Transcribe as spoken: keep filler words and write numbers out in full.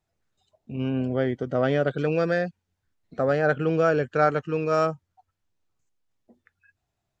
हम्म वही तो, दवाइयाँ रख लूंगा मैं। दवाइयाँ रख लूंगा, इलेक्ट्रा रख लूंगा।